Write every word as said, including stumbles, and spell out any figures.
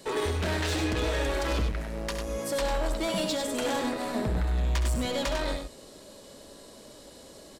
So I was thinking just the other night, it's made it running.